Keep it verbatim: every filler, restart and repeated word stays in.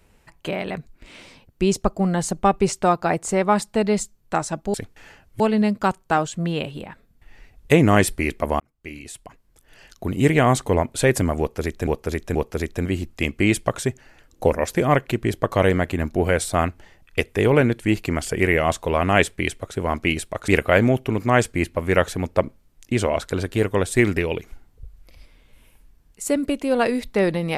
Piispakunnassa papistoa kaitsee vastedes tasapuolinen kattaus miehiä. Ei naispiispa, vaan piispa. Kun Irja Askola seitsemän vuotta sitten, vuotta sitten, vuotta sitten vihittiin piispaksi, korosti arkkipiispa Kari Mäkinen puheessaan, ettei ole nyt vihkimässä Irja Askolaa naispiispaksi, vaan piispaksi. Virka ei muuttunut naispiispan viraksi, mutta iso askel se kirkolle silti oli. Sen piti olla yhteyden ja